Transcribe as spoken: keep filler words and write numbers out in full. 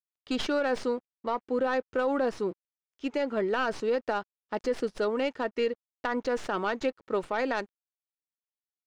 किशोर आसूं वा पुराय प्रौढ आसूं, कितें घडलां आसूं येता हाचे सुचोवणे खातीर तांच्या सामाजीक प्रोफायलांत